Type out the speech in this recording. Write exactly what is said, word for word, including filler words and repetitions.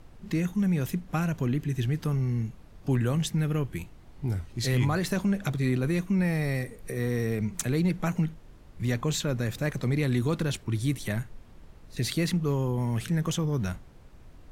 ότι έχουν μειωθεί πάρα πολύ οι πληθυσμοί των πουλιών στην Ευρώπη. Ναι, ε, μάλιστα έχουν, δηλαδή έχουν, ε, ε, λέει υπάρχουν διακόσια σαράντα επτά εκατομμύρια λιγότερα σπουργίτια σε σχέση με το χίλια εννιακόσια ογδόντα.